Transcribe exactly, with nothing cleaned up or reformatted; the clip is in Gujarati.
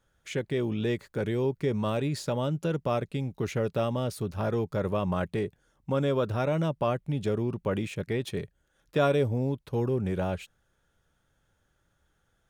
શિક્ષકે ઉલ્લેખ કર્યો કે મારી સમાંતર પાર્કિંગ કુશળતામાં સુધારો કરવા માટે મને વધારાના પાઠની જરૂર પડી શકે છે ત્યારે હું થોડો નિરાશ